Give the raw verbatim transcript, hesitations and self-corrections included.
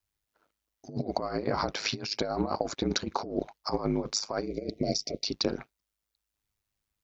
Uruguay hat vier Sterne auf dem Trikot, aber nur zwei Weltmeistertitel.